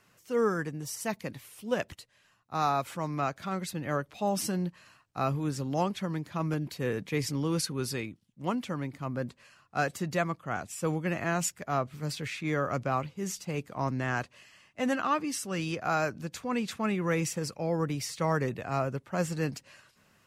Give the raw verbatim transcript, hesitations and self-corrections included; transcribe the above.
third and the second flipped uh, from uh, Congressman Eric Paulson, uh, who is a long-term incumbent, to Jason Lewis, who was a one-term incumbent, uh, to Democrats. So we're going to ask uh, Professor Scheer about his take on that. And then obviously uh, the twenty twenty race has already started. Uh, the president